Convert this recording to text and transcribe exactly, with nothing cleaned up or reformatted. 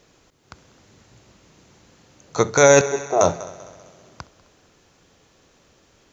какая то та